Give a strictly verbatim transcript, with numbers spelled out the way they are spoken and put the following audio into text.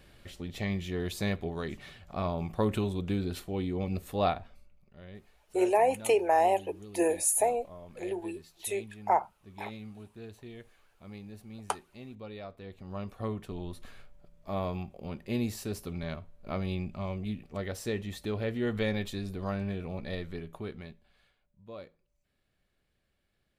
Actually change your sample rate. Um, Pro Tools will do this for you on the fly. Right? Il a été maire de Saint-Louis du A. The game with this here. I mean, this means that anybody out there can run Pro Tools um, on any system now. I mean, um, you like I said, you still have your advantages to running it on Advid equipment, but